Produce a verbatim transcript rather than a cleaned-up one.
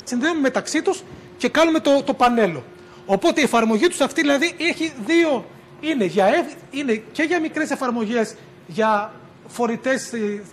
συνδέουμε μεταξύ τους και κάνουμε το, το πανέλο. Οπότε η εφαρμογή τους αυτή δηλαδή έχει δύο, είναι, για, είναι και για μικρές εφαρμογές, για φορητές